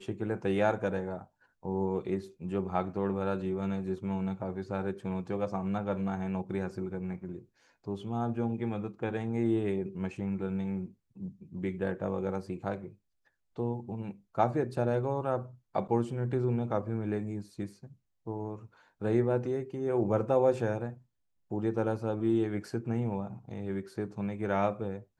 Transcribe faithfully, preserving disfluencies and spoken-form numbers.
भविष्य के लिए तैयार करेगा। वो इस जो भाग दौड़ भरा जीवन है जिसमें उन्हें काफ़ी सारे चुनौतियों का सामना करना है नौकरी हासिल करने के लिए, तो उसमें आप जो उनकी मदद करेंगे ये मशीन लर्निंग, बिग डाटा वगैरह सिखा के, तो उन काफ़ी अच्छा रहेगा और आप अपॉर्चुनिटीज़ उन्हें काफ़ी मिलेंगी इस चीज़ से। और रही बात ये कि ये उभरता हुआ शहर है, पूरी तरह से अभी ये विकसित नहीं हुआ है, ये विकसित होने की राह पे है।